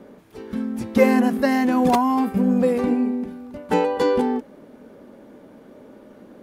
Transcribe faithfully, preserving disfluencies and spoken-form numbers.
Take anything you want from me.